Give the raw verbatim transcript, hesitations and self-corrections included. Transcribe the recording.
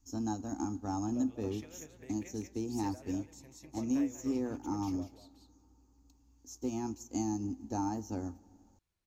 It's another umbrella in the boots, and it says be happy. And these here um, stamps and dies are